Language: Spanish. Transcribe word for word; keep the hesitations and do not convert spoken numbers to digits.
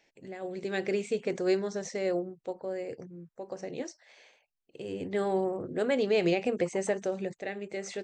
la última crisis que tuvimos hace un poco de, un pocos años, eh, no, no me animé. Mirá que empecé a hacer todos los trámites. Yo